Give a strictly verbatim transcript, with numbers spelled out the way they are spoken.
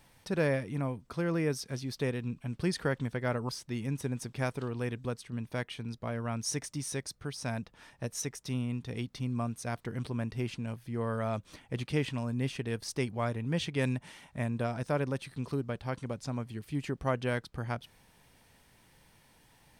Today, you know, clearly, as as you stated, and, and please correct me if I got it wrong, the incidence of catheter-related bloodstream infections by around sixty-six percent at sixteen to eighteen months after implementation of your uh, educational initiative statewide in Michigan. And uh, I thought I'd let you conclude by talking about some of your future projects, perhaps.